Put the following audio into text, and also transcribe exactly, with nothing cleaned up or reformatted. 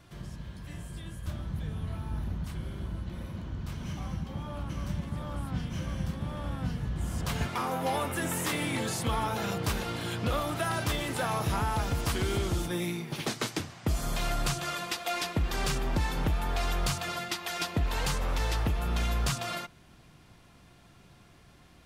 I want to see you smile, but no, that means I'll have to leave.